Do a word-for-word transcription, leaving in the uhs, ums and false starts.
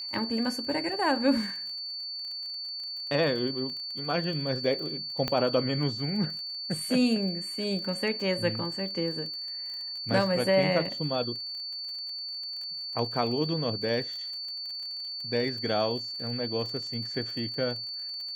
É um clima super agradável. É, eu, eu imagino, mas de- comparado a menos um, Sim, sim, com certeza, hum, com certeza. Não, mas mas para quem está é. acostumado ao calor do Nordeste, dez graus é um negócio assim que você fica.